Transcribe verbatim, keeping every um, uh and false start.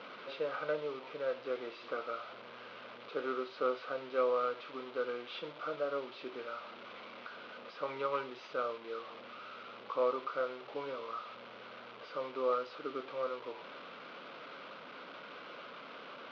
다시 하나님을 피난한 자가 계시다가 저리로서 산자와 죽은 자를 심판하러 오시리라. 성령을 믿사오며 거룩한 공회와 성도와 서로 교통하는 것